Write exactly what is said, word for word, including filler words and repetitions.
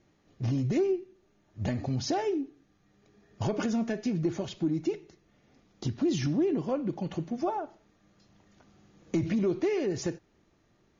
l'idée d'un conseil représentatif des forces politiques qui puisse jouer le rôle de contre-pouvoir et piloter cette